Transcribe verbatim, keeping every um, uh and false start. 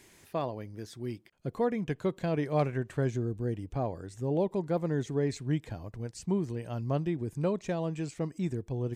following this week. According to Cook County Auditor Treasurer Brady Powers, the local governor's race recount went smoothly on Monday with no challenges from either political